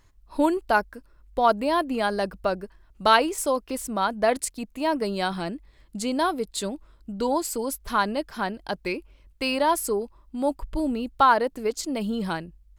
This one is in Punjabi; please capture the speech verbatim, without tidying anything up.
ਹੁਣ ਤੱਕ ਪੌਦਿਆਂ ਦੀਆਂ ਲਗਭਗ ਬਾਈ ਸੌ ਕਿਸਮਾਂ ਦਰਜ ਕੀਤੀਆਂ ਗਈਆਂ ਹਨ, ਜਿਨ੍ਹਾਂ ਵਿੱਚੋਂ ਦੋ ਸੌ ਸਥਾਨਕ ਹਨ ਅਤੇ ਤੇਰਾਂ ਸੌ ਮੁੱਖ ਭੂਮੀ ਭਾਰਤ ਵਿੱਚ ਨਹੀਂ ਹਨ।